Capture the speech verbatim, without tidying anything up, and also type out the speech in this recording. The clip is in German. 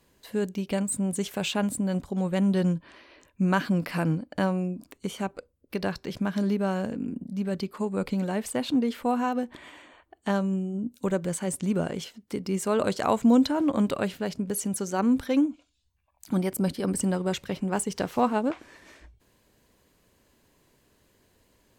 für die ganzen sich verschanzenden Promovendinnen machen kann. Ähm, ich habe gedacht, ich mache lieber, lieber die Coworking-Live-Session, die ich vorhabe. Ähm, oder das heißt lieber, ich, die, die soll euch aufmuntern und euch vielleicht ein bisschen zusammenbringen. Und jetzt möchte ich auch ein bisschen darüber sprechen, was ich da vorhabe.